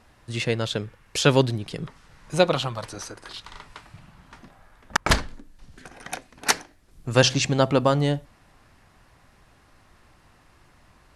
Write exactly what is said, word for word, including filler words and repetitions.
dzisiaj naszym przewodnikiem. Zapraszam bardzo serdecznie. Weszliśmy na plebanię.